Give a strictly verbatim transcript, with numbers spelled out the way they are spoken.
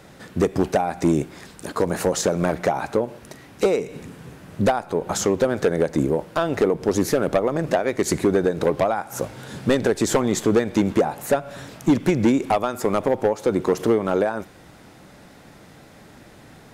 deputati come fosse al mercato, e, dato assolutamente negativo, anche l'opposizione parlamentare che si chiude dentro il palazzo. Mentre ci sono gli studenti in piazza, il P D avanza una proposta di costruire un'alleanza